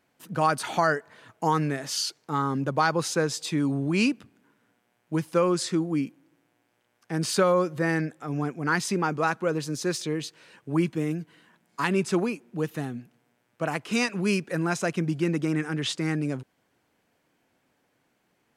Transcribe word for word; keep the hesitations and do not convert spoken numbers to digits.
God's heart on this. Um, the Bible says to weep with those who weep. And so then when, when I see my black brothers and sisters weeping, I need to weep with them. But I can't weep unless I can begin to gain an understanding of